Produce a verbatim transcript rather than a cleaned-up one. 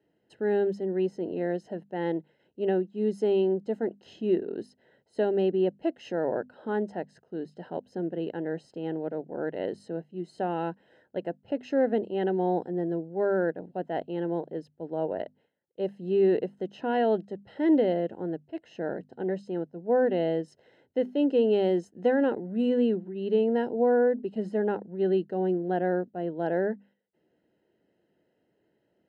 rooms in recent years have been, you know, using different cues. So maybe a picture or context clues to help somebody understand what a word is. So if you saw like a picture of an animal and then the word of what that animal is below it, if you if the child depended on the picture to understand what the word is, the thinking is they're not really reading that word because they're not really going letter by letter.